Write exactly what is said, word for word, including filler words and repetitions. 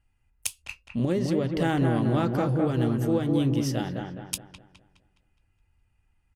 Mwezi wa tano wa mwaka huwa na mvua nyingi sana.